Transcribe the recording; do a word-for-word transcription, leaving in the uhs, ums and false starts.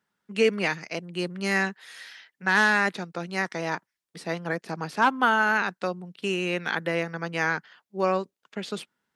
Game ya, endgame-nya. Nah, contohnya kayak misalnya nge-raid sama-sama atau mungkin ada yang namanya world versus